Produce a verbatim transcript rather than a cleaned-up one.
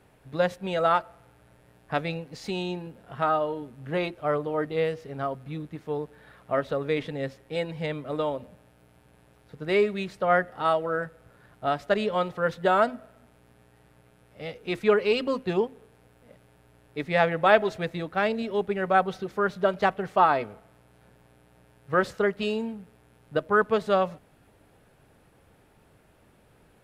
blessed me a lot, having seen how great our Lord is and how beautiful our salvation is in Him alone. So today we start our uh, study on First John. If you're able to, if you have your Bibles with you, kindly open your Bibles to First John chapter five, verse thirteen. The purpose of